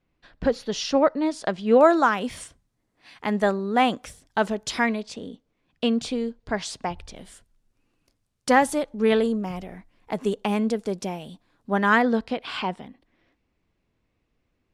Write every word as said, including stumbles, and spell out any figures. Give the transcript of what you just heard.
puts the shortness of your life and the length of eternity into perspective. Does it really matter at the end of the day when I look at heaven